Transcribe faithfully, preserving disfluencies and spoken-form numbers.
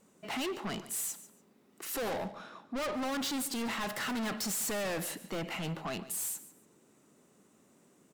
pain points. Four, what launches do you have coming up to serve their pain points?